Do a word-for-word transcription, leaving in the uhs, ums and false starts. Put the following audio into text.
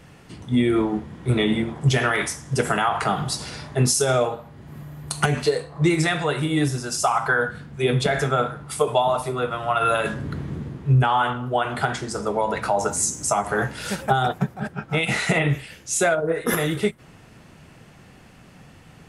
you, you know, you generate different outcomes. And so I, the example that he uses is soccer. The objective of football, if you live in one of the non-one countries of the world that calls it soccer. Um, and so, you know, you could